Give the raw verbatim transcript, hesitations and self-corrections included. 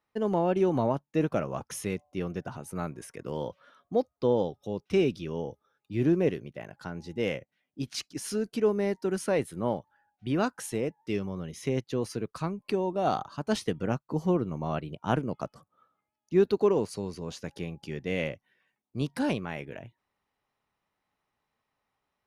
の周りを回ってるから惑星って呼んでたはずなんですけど、もっとこう定義を緩めるみたいな感じで、いち数キロメートルサイズの微惑星っていうものに成長する環境が果たしてブラックホールの周りにあるのかというところを想像した研究で、にかいまえぐらい